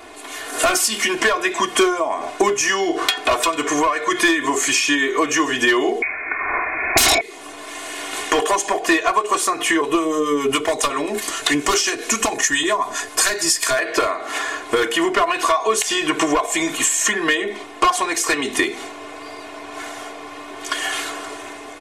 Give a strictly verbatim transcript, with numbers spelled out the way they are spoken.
ainsi qu'une paire d'écouteurs audio afin de pouvoir écouter vos fichiers audio-vidéo, pour transporter à votre ceinture de, de pantalon une pochette tout en cuir, très discrète, euh, qui vous permettra aussi de pouvoir filmer par son extrémité.